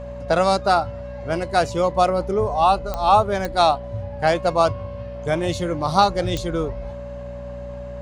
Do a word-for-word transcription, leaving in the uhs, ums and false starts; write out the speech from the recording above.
తర్వాత వెనక శివపార్వతులు, ఆ ఆ వెనక ఖైరతాబాద్ గణేశుడు, మహా గణేశుడు